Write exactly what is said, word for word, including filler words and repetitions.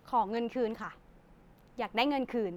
ขอเงินคืนค่ะอยากได้เงินคืน